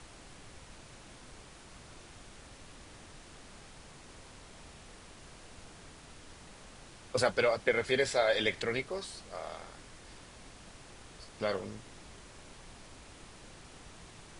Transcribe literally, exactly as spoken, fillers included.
O sea, pero ¿te refieres a electrónicos? A- claro.